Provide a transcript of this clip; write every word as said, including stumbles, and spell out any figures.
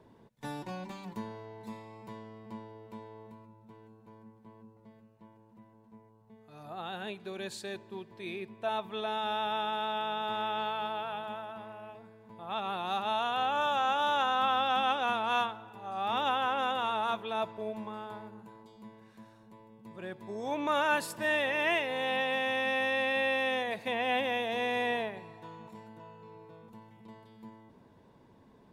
Ai, δώρεσαι τούτη ταύλα, αύλα που μα, βρε που είμαστε,